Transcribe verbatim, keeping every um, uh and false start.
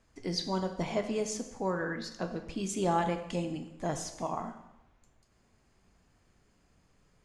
is one of the heaviest supporters of episodic gaming thus far.